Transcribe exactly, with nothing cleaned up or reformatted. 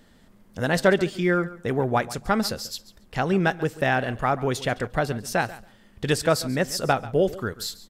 And then I started to hear they were white supremacists. Kelly met with Thad and Proud Boys chapter president Seth to discuss myths about both groups,